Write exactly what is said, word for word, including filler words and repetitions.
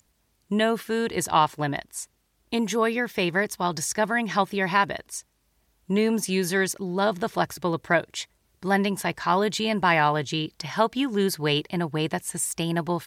No food is off limits. Enjoy your favorites while discovering healthier habits. Noom's users love the flexible approach, blending psychology and biology to help you lose weight in a way that's sustainable